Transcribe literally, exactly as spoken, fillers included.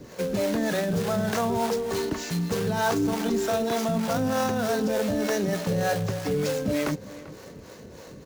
Primer hermano, la sonrisa de mamá al verme deletrear.